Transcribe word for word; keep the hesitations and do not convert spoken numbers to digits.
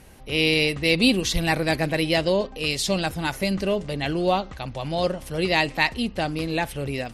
eh, de virus en la red de alcantarillado eh, son la zona centro, Benalúa, Campoamor, Florida Alta y también la Florida.